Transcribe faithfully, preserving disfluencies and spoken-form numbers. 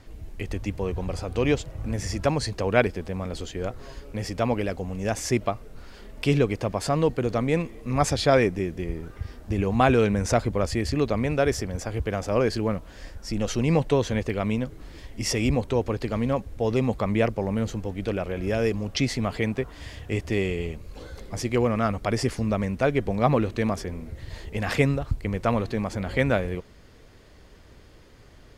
este tipo de conversatorios. Necesitamos instaurar este tema en la sociedad, necesitamos que la comunidad sepa qué es lo que está pasando, pero también, más allá de, de, de, de lo malo del mensaje, por así decirlo, también dar ese mensaje esperanzador de decir, bueno, si nos unimos todos en este camino y seguimos todos por este camino, podemos cambiar por lo menos un poquito la realidad de muchísima gente. Este, así que bueno, nada, nos parece fundamental que pongamos los temas en, en agenda, que metamos los temas en agenda.